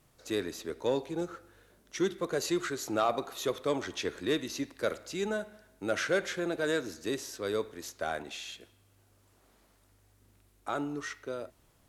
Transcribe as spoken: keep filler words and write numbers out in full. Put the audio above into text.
В теле Свеколкиных, чуть покосившись на бок, все в том же чехле висит картина, нашедшая, наконец, здесь свое пристанище. Аннушка